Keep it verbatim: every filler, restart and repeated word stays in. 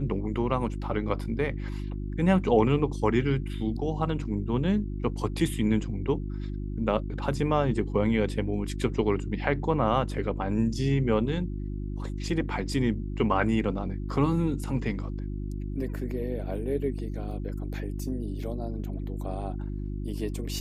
정도랑은 좀 다른 것 같은데 그냥 좀 어느 정도 거리를 두고 하는 정도는 좀 버틸 수 있는 정도? 나, 하지만 이제 고양이가 제 몸을 직접적으로 좀 핥거나 제가 만지면은 확실히 발진이 좀 많이 일어나는 그런 상태인 것 같아요. 근데 그게 알레르기가 약간 발진이 일어나는 정도가 이게 좀